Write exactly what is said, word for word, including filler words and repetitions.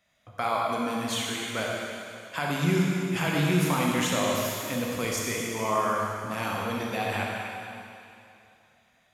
about the ministry, but how do you how do you find yourself in the place that you are now? When did that happen?